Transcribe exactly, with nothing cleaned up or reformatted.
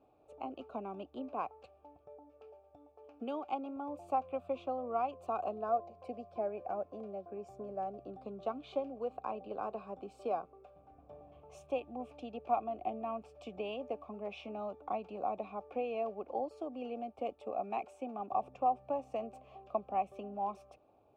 and economic impact. No animal sacrificial rites are allowed to be carried out in Negeri Sembilan in conjunction with Aidiladha this year. State Mufti Department announced today the Congressional Aidiladha prayer would also be limited to a maximum of twelve persons comprising mosques